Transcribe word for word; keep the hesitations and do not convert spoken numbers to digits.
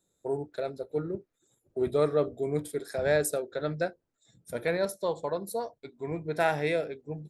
والكلام ده كله، ويدرب جنود في الخباثه والكلام ده. فكان يا اسطى فرنسا الجنود بتاعها هي الجنود